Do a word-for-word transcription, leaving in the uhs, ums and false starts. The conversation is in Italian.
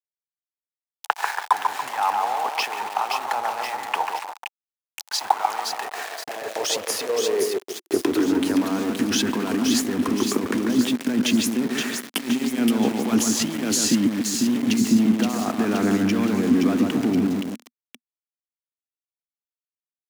Comunicamoci allontanamento, sicuramente nelle posizioni che potremmo chiamare più secolariste, proprio laiciste, che negano qualsiasi legittimità della religione nel dibattito pubblico.